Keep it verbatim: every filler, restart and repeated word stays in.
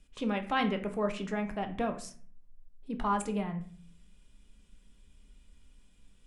She might find it before she drank that dose. He paused again.